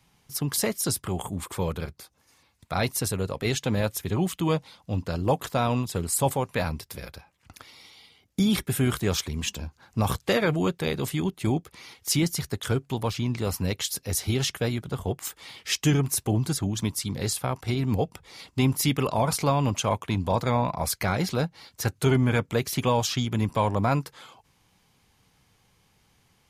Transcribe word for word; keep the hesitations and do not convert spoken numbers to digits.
zum Gesetzesbruch aufgefordert. Die Beizen sollen ab ersten März wieder auftun und der Lockdown soll sofort beendet werden. Ich befürchte ja das Schlimmste. Nach dieser Wutrede auf YouTube zieht sich der Köppel wahrscheinlich als nächstes ein Hirschgeweih über den Kopf, stürmt das Bundeshaus mit seinem S V P-Mob, nimmt Sibel Arslan und Jacqueline Badran als Geiseln, zertrümmert Plexiglasscheiben im Parlament